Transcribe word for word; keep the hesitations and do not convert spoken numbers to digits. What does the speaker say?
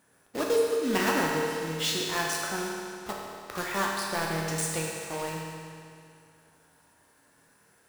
"What is the matter with you?" she asked him, perhaps rather disdainfully.